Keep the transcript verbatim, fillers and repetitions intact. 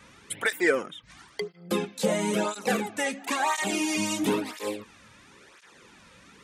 precios. Quiero darte cariño.